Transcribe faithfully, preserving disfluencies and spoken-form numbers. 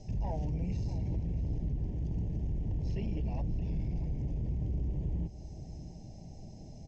Anis. Sirap.